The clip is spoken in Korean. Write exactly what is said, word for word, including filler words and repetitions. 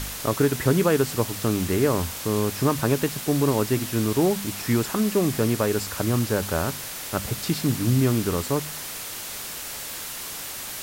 어, 그래도 변이 바이러스가 걱정인데요. 어, 중앙방역대책본부는 어제 기준으로 이 주요 삼 종 변이 바이러스 감염자가 백칠십육 명이 들어서